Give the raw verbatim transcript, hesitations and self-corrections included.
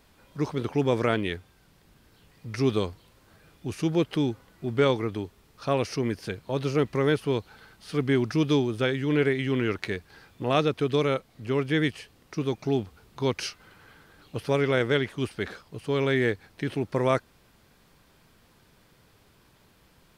Rukometnog kluba Vranje, džudo. U subotu u Beogradu, hala Šumice, održano je prvenstvo Srbije u džudu za junire i juniorke. Mlada Teodora Đorđević, džudo klub Goč, ostvarila je veliki uspeh. Osvojila je titulu prvaka